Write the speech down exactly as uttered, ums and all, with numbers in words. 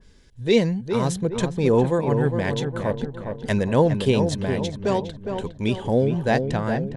Then Ozma took me over on her magic carpet, and the Gnome King's magic belt took me home that time.